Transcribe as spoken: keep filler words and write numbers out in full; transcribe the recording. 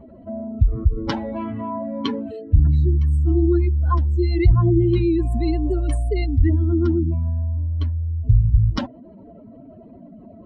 Кажется, мы потеряли из виду себя.